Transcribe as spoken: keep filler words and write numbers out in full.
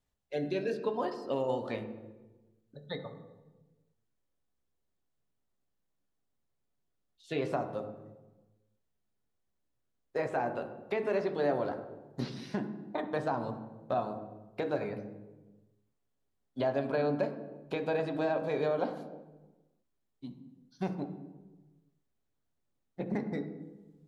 ¿Entiendes cómo es? ¿O qué? ¿Me explico? Sí, exacto. Exacto. ¿Qué te harías si pudiera volar? Empezamos. Vamos. ¿Qué te harías? Ya te pregunté. ¿Qué te harías si pudiera, pudiera volar?